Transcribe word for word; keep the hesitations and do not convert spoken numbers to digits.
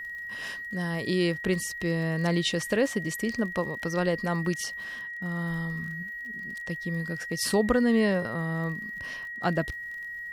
И, в принципе, наличие стресса действительно позволяет нам быть такими, как сказать, собранными, адаптивными,